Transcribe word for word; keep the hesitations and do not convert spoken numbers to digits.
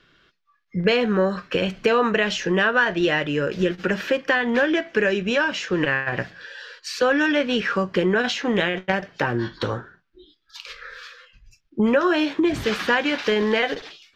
vemos que este hombre ayunaba a diario y el profeta no le prohibió ayunar, solo le dijo que no ayunara tanto. No es necesario tener